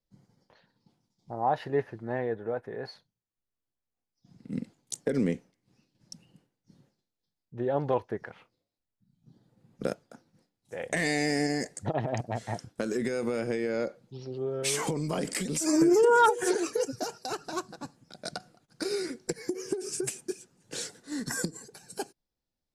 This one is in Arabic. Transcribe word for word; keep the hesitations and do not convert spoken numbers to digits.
ما معرفش ليه في دماغي دلوقتي اسم. ارمي. دي اندرتيكر. لا. دايم. آه. الإجابة هي شون مايكلز.